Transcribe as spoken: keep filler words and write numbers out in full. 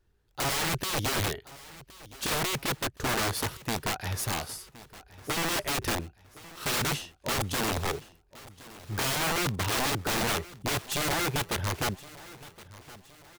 علامتیں یہ ہیں: چہرے کے پٹھوں میں سختی کا احساس، ان میں اینٹھن، خارش اور جلن ہو، گالوں میں بھاپ گلنے یا چیرنے کی طرح کی